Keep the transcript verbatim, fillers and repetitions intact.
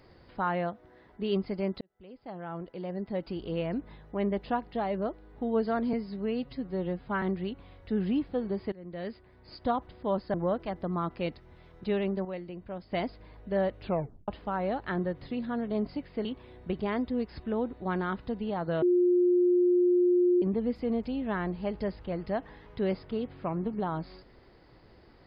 fire. The incident took place around eleven thirty a m when the truck driver, who was on his way to the refinery to refill the cylinders, stopped for some work at the market. During the welding process, the truck caught fire and the three hundred six cylinder began to explode one after the other. In the vicinity ran helter-skelter to escape from the blast.